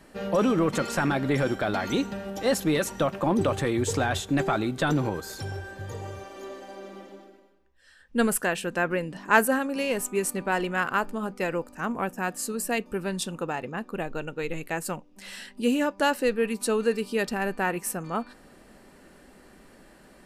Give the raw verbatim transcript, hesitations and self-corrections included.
अरु रोचक सामग्रीहरूका लागि S B S dot come dot A you slash Nepali जानुहोस्। नमस्कार श्रोतावृन्द, आज हामीले एसबीएस नेपालीमा आत्महत्या रोकथाम अर्थात् सुसाइड प्रिभेन्सनको बारेमा कुरा गर्न गइरहेका छौं। यही हप्ता फेब्रुअरी चौध देखि अठार तारिकसम्म